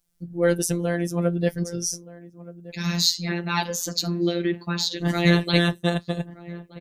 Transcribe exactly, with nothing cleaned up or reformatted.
What are the similarities? What are the differences? Gosh, yeah, that is such a loaded question, right? Like, right? Like